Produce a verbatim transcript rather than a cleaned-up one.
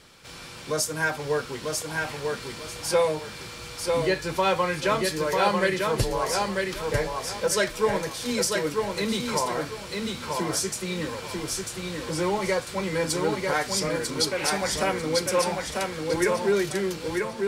Less than half a work week. Less than half a work week. So, so you get to five hundred jumps. You're like, I'm ready for velocity. I'm ready for velocity. That's like throwing the keys like throwing Indy car, Indy car to a sixteen-year-old. To a sixteen-year-old. Because they only got twenty minutes. They only got twenty minutes. We spend so much time in the wind tunnel. So much time in the wind tunnel. We don't really do. We don't really.